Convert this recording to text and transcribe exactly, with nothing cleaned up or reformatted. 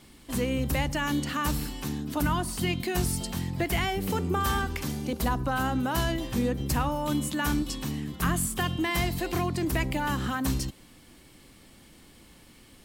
Seebett an Haf von Ostseeküst mit Elf und Mark, die Plappermöll hürt Tau uns Land, Astat Mehl für Brot in Bäckerhand.